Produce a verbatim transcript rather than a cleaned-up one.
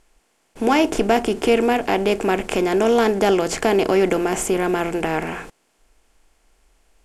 Mwai Kibaki, ker mar adek mar Kenya, noland jaloch kane oyudo masira mar ndara.